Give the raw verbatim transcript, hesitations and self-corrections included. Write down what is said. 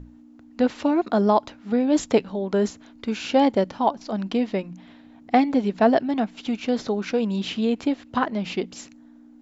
The forum allowed various stakeholders to share their thoughts on giving and the development of future social initiative partnerships.